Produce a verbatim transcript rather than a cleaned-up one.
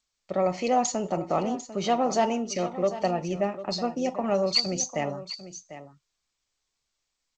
Però la fira de Sant Antoni pujava els ànims i el clot de la vida es bevia com la dolça mistela.